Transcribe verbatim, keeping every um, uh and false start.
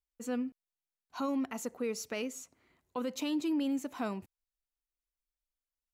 home as a queer space, or the changing meanings of home